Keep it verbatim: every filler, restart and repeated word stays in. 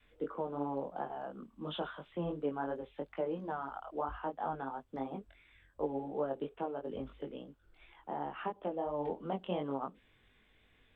بيكونوا مشخصين بمرض السكري نوع واحد أو نوع اثنين وبيتطلب الإنسولين. حتى لو ما كانوا